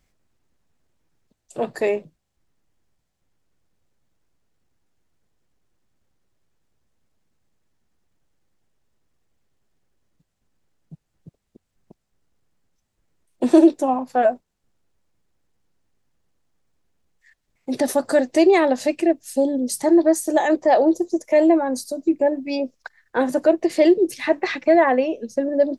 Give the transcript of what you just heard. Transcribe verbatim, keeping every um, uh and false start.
اوكي. تحفة. انت فكرتني على فكرة بفيلم، استنى بس، لا انت وانت بتتكلم عن استوديو قلبي، انا افتكرت فيلم في حد حكى لي عليه الفيلم ده